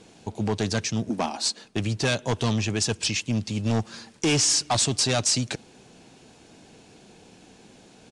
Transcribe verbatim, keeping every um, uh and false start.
Kubo, teď začnu u vás. Vy víte o tom, že by se v příštím týdnu i s asociací